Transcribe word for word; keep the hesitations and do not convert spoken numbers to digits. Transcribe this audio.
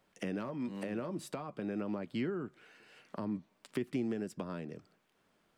And I'm mm. and I'm stopping, and I'm like, you're, I'm fifteen minutes behind him.